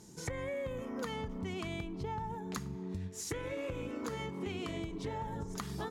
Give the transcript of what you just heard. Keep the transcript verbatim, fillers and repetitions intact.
Sing with the angels, sing with the angels.